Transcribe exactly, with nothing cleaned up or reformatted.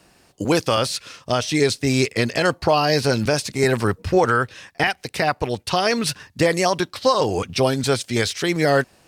with us. Uh, she is the an enterprise investigative reporter at the Capital Times. Danielle Duclos joins us via StreamYard.